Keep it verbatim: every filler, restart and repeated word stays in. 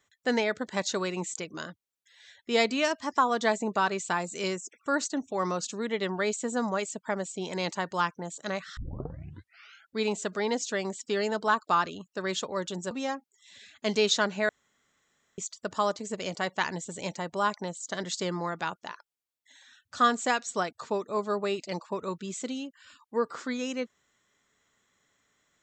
then they are perpetuating stigma. The idea of pathologizing body size is, first and foremost, rooted in racism, white supremacy, and anti-blackness, and I reading Sabrina Strings' Fearing the Black Body, The Racial Origins of Phobia, and Deshaun Harris' The Politics of Anti-Fatness as Anti-Blackness to understand more about that. Concepts like, quote, overweight and, quote, obesity were created